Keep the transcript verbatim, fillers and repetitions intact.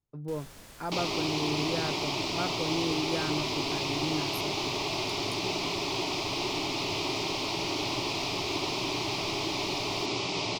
abụọ agbakọnyere iri atọ gbakọnye iri anọ pụtara iri na asatọ.